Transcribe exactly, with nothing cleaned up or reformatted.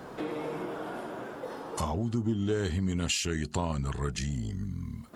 أعوذ بالله من الشيطان الرجيم.